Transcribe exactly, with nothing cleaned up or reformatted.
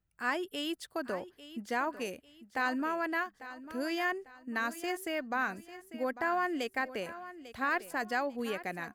ᱟᱭ H ᱠᱚᱫᱚ ᱡᱟᱣᱜᱮ ᱛᱟᱞᱢᱟᱣᱟᱱᱟᱜ, ᱛᱷᱟᱹᱭᱟᱱ, ᱱᱟᱥᱮ ᱥᱮ ᱵᱟᱝ ᱜᱚᱴᱟᱣᱟᱱ ᱞᱮᱠᱟᱛᱮ ᱛᱷᱟᱨ ᱥᱟᱡᱟᱣ ᱦᱩᱭ ᱟᱠᱟᱱᱟ ᱾